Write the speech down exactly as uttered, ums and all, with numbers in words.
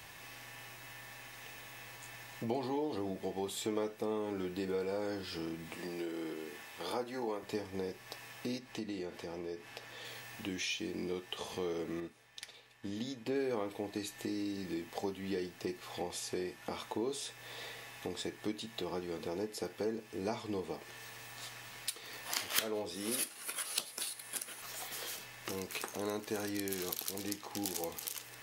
Bonjour, je vous propose ce matin le déballage d'une radio internet et télé internet de chez notre euh, leader incontesté des produits high-tech français Arcos. Donc cette petite radio internet s'appelle l'Arnova. Allons-y. Donc à l'intérieur on découvre